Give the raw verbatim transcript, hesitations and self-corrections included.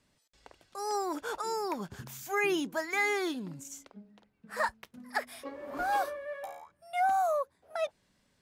Ooh, ooh, free balloons! No! My